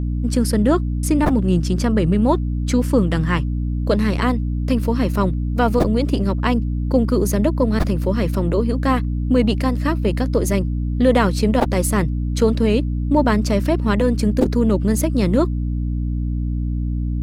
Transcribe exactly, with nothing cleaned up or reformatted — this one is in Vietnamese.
Trương Xuân Đức, sinh năm một nghìn chín trăm bảy mươi mốt, trú phường Đằng Hải, quận Hải An, thành phố Hải Phòng và vợ Nguyễn Thị Ngọc Anh, cùng cựu giám đốc công an thành phố Hải Phòng Đỗ Hữu Ca, mười bị can khác về các tội danh lừa đảo chiếm đoạt tài sản, trốn thuế, mua bán trái phép hóa đơn chứng từ thu nộp ngân sách nhà nước,